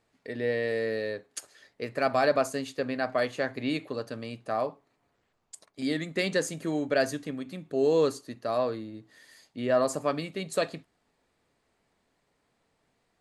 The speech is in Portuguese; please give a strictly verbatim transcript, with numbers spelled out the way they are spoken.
Ele é... Ele trabalha bastante também na parte agrícola também e tal. E ele entende, assim, que o Brasil tem muito imposto e tal. E, e a nossa família entende só que